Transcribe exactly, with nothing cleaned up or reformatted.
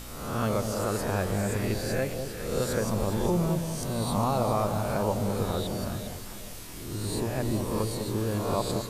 Oh mein Gott, das ist alles gehalten. Also geht es rechts, das wäre jetzt noch was oben. Das ist normal, aber nach drei Wochen muss es alles gut sein. So happy, du wolltest so den Lauf.